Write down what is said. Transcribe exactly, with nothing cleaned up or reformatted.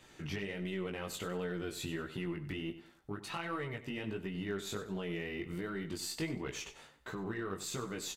J M U announced earlier this year he would be retiring at the end of the year. Certainly a very distinguished career of service.